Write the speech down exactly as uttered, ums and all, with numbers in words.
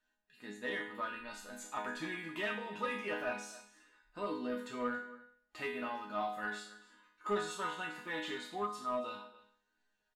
because they are providing us an opportunity to gamble and play D F S. Hello, Live Tour, taking all the golfers. Of course, a special thanks to Fan Share Sports and all the